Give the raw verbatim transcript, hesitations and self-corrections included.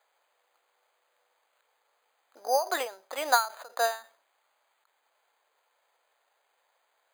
гоблин тринадцатая